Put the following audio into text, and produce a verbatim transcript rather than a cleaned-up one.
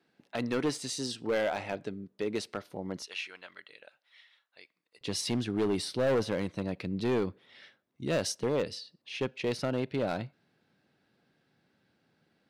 I noticed this is where I have the biggest performance issue in Ember Data. Like, it just seems really slow. Is there anything I can do? Yes, there is. Ship JSON A P I.